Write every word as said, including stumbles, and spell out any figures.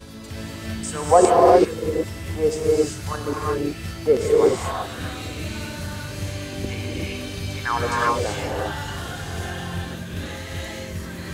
So what you do, this is only this one. Now let's go back.